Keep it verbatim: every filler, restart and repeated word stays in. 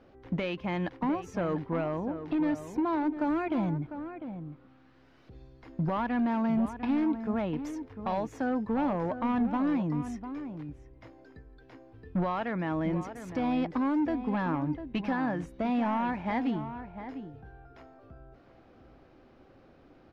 They can also grow in a small garden. Watermelons and grapes also grow on vines. Watermelons stay on the ground because they are heavy.